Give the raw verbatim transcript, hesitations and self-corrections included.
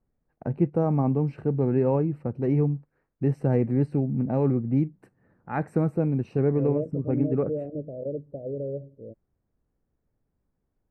اكيد طبعا ما عندهمش خبره بالاي اي، فتلاقيهم لسه هيدرسوا من اول وجديد، عكس مثلا الشباب اللي هو هو لسه برضه متخرجين حماية دلوقتي. يعني اتعورت تعويرة وحشة يعني.